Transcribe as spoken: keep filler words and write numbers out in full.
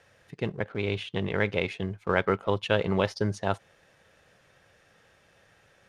significant recreation and irrigation for agriculture in western South